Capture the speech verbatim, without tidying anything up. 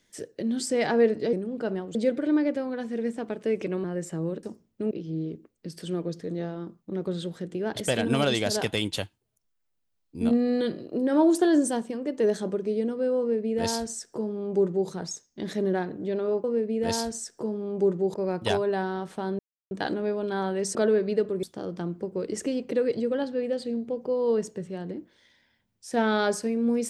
No sé, a ver, yo- nunca me ha gustado. Yo el problema que tengo con la cerveza, aparte de que no me da de sabor, nu- y esto es una cuestión ya, una cosa subjetiva, es que Espera, no no me me lo gusta digas, que la... te hincha. No. No, no me gusta la sensación que te deja, porque yo no bebo ¿Ves? bebidas con burbujas en general. Yo no bebo ¿Ves? bebidas con burbujas, Ya. Coca-Cola, Fanta, no bebo nada de eso. Nunca lo he bebido porque he estado tampoco. Es que creo que yo con las bebidas soy un poco especial, ¿eh? O sea, soy muy